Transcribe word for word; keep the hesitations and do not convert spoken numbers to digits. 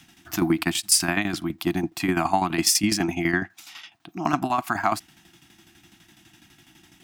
a week, I should say, as we get into the holiday season here. Don't have a lot for house